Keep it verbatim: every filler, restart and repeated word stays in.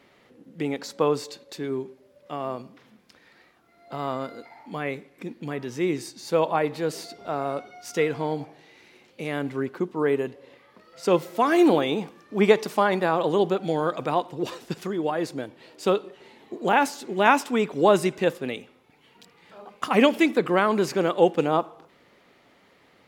being exposed to um, uh, my my disease. So I just uh, stayed home and recuperated. So finally, we get to find out a little bit more about the, the three wise men. So last last week was Epiphany. I don't think the ground is going to open up